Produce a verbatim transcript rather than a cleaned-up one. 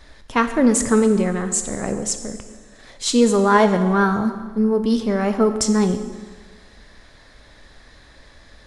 "Catherine is coming, dear master," I whispered. "She is alive and well, and will be here, I hope, tonight."